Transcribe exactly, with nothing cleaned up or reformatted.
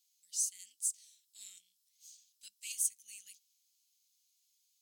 more sense. Um, but basically, like,